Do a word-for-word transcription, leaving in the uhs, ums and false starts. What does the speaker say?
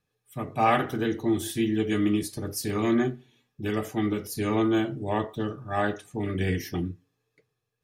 Fa parte del consiglio di amministrazione della Fondazione Water Right Foundation.